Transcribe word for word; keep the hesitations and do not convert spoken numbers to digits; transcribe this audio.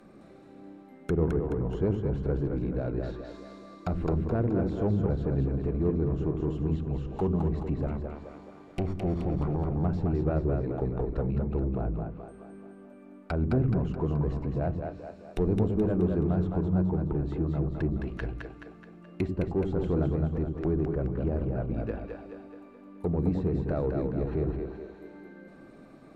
Pero reconocer nuestras debilidades, afrontar las sombras en el interior de nosotros mismos con honestidad, este es el valor más elevado del comportamiento humano. Al vernos con honestidad, podemos ver a los demás con una comprensión auténtica. Esta cosa solamente puede cambiar la vida. Como dice el Tao del viajero,